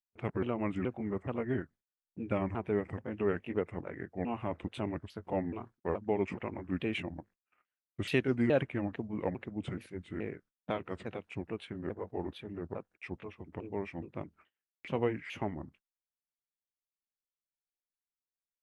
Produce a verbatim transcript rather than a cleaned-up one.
ব্যথা পেলে আমার যেরকম ব্যথা লাগে, ডান হাতে ব্যথা পাইলেও একই ব্যথা লাগে। কোনো হাত হচ্ছে আমার কাছে কম না, বড় ছোট না, দুইটাই সমান। তো সেটা দিয়ে আর কি আমাকে আমাকে বুঝাইছে যে তার কাছে তার ছোট ছেলে বা বড় ছেলে বা ছোট সন্তান বড় সন্তান সবাই সমান।